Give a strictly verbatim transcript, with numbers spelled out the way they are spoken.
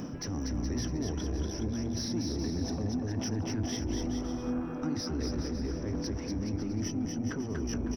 Time, this water has remained sealed in its own natural capsule, isolated from the effects of human pollution and corrosion.